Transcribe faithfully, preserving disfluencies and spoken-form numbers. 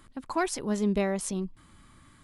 Of course it was embarrassing.